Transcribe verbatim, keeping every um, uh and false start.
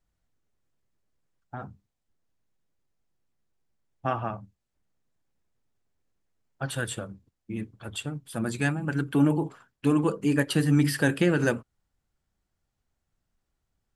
हाँ हाँ हाँ। अच्छा अच्छा। ये अच्छा समझ गया मैं, मतलब दोनों को, दोनों को एक अच्छे से मिक्स करके मतलब।